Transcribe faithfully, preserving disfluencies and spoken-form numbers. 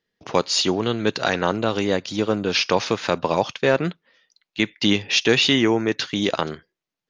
Portionen miteinander reagierende Stoffe verbraucht werden, gibt die Stöchiometrie an.